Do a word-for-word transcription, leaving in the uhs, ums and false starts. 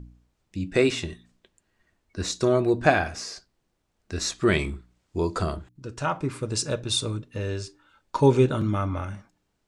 Be patient. The storm will pass. The spring will come. The topic for this episode is COVID on my mind.